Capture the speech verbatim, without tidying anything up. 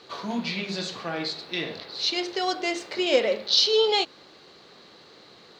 who Jesus Christ is. Și este o descriere cine